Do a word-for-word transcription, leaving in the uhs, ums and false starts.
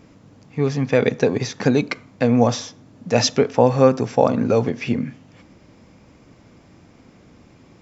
He was infatuated with his colleague and was desperate for her to fall in love with him.